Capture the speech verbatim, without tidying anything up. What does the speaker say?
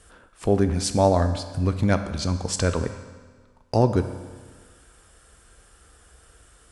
folding his small arms and looking up at his uncle steadily. All good.